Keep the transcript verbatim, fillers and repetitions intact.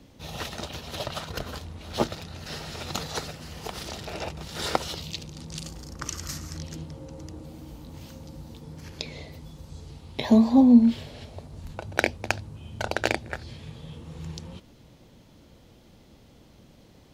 然后